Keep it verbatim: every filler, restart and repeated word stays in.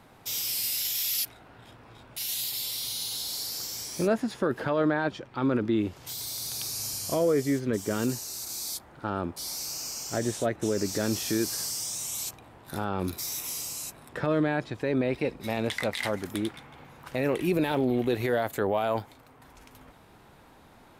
Unless it's for a color match, I'm going to be always using a gun. Um, I just like the way the gun shoots. Um, color match, if they make it, man, this stuff's hard to beat. And it'll even out a little bit here after a while.